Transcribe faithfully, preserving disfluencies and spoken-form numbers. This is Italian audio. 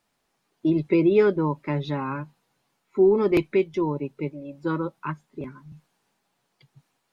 Il periodo Qajar fu uno dei peggiori per gli zoroastriani.